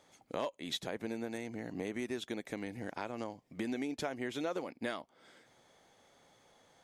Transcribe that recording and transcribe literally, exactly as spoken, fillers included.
Oh, he's typing in the name here. Maybe it is going to come in here. I don't know. In the meantime, here's another one. Now,